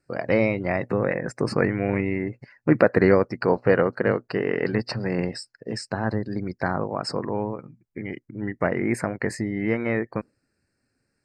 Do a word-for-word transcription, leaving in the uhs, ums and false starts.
hogareña y todo esto, soy muy, muy patriótico, pero creo que el hecho de es- estar limitado a solo en mi, mi país, aunque si bien he